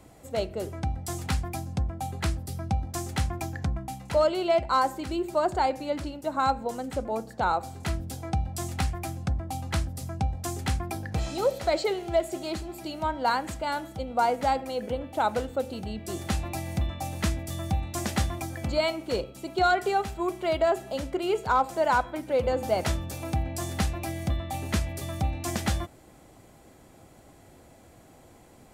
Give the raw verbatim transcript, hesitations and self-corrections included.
vehicle. Kohli led R C B first I P L team to have women support staff. New special investigations team on land scams in Vizag may bring trouble for T D P. J and K. Security of fruit traders increased after apple traders' death.